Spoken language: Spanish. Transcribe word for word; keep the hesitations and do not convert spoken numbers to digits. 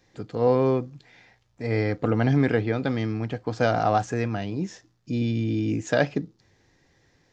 To- Todo, eh, por lo menos en mi región, también muchas cosas a base de maíz. Y sabes que